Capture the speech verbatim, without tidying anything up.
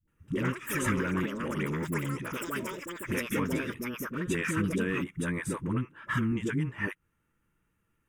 양자는 어려워 보입니다. 백번째, 제삼자의 입장에서 보는 합리적인 핵.